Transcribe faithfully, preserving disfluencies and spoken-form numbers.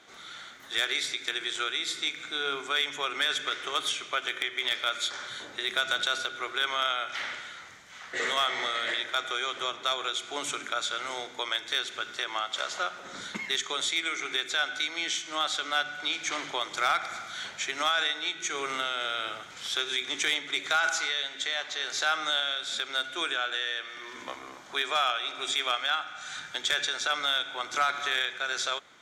ziaristic, televizoristic, vă informez pe toți și poate că e bine că ați ridicat această problemă. Nu am ridicat-o eu, doar dau răspunsuri ca să nu comentez pe tema aceasta. Deci Consiliul Județean Timiș nu a semnat niciun contract și nu are niciun, să zic, nicio implicație în ceea ce înseamnă semnături ale cuiva, inclusiv a mea, în ceea ce înseamnă contracte care s-au